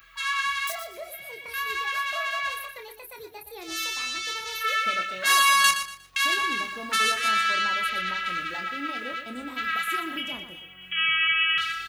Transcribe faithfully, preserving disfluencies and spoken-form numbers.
Pero claro que no. Solo mira cómo voy a transformar esta imagen en blanco y negro en una habitación brillante.